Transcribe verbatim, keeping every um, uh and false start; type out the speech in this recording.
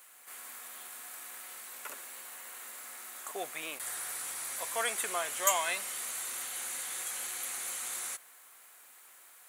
Cool bean. According to my drawing,